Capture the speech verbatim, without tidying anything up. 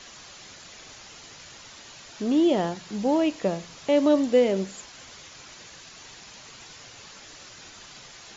Мия Бойко, эм эм Dance.